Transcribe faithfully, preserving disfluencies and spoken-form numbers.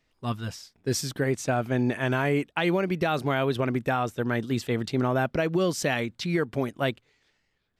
Love this. This is great stuff. And and I, I want to beat Dallas more. I always want to beat Dallas. They're my least favorite team and all that. But I will say, to your point, like,